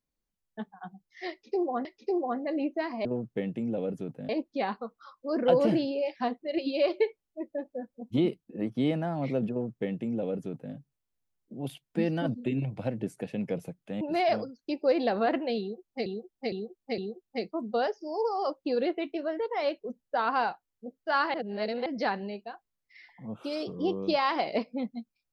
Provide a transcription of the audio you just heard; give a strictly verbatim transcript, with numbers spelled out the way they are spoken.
कि मोन कि मोनालिसा है वो पेंटिंग लवर्स होते हैं। क्या? वो रो अच्छा, रही है, हंस रही है। ये ये ना मतलब जो पेंटिंग लवर्स होते हैं उस पे ना दिन भर डिस्कशन कर सकते हैं मैं इसका। उसकी कोई लवर नहीं हूँ, नहीं हूँ, नहीं हूँ, नहीं हूँ। देखो बस वो क्यूरियोसिटी बोलते हैं ना, एक उत्साह उत्साह है अंदर में जानने का कि ये ओहो, क्या है।